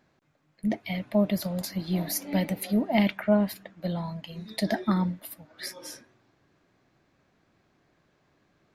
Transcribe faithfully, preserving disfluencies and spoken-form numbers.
The airport is also used by the few aircraft belonging to the armed forces.